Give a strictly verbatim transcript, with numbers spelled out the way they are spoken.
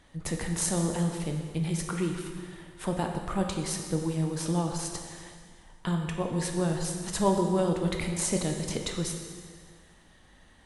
and to console Elphin in his grief, for that the produce of the weir was lost, and, what was worse, that all the world would consider that it was